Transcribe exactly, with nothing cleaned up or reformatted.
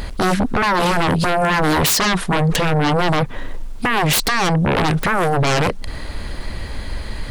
You've really ever given over yourself one time or another. You understand what I'm feeling about it.